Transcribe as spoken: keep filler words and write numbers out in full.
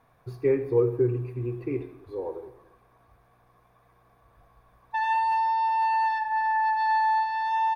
Das Geld soll für Liquidität sorgen.